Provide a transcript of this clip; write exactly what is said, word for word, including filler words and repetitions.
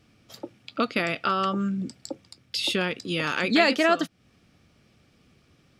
Okay, um... Should I... Yeah, I... Yeah, I get so. out the...